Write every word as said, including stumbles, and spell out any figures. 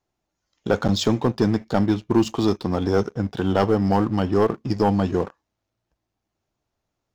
La canción contiene cambios bruscos de tonalidad entre la bemol mayor y do mayor.